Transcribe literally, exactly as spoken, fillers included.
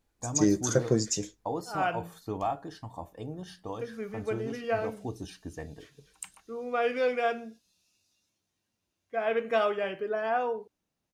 Damals die très wurde positif. außer An. auf Slowakisch noch auf Englisch, Deutsch, Französisch und auf Russisch gesendet. รู้ไหมเรื่องนั้นกลายเป็นข่าวใหญ่ไปแล้ว